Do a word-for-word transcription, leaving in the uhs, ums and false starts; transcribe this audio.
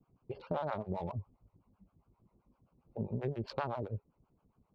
มีค่าเหรอ? ผมไม่มีค่าเลย